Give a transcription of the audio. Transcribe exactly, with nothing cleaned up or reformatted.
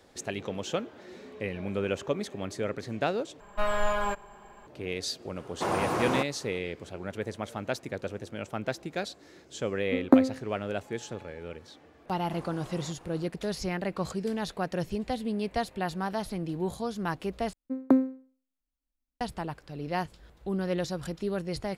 tal y como son, en el mundo de los cómics, como han sido representados, que es, bueno, pues variaciones, eh, pues algunas veces más fantásticas, otras veces menos fantásticas, sobre el paisaje urbano de la ciudad y sus alrededores. Para reconocer sus proyectos se han recogido unas cuatrocientas viñetas plasmadas en dibujos, maquetas hasta la actualidad. Uno de los objetivos de esta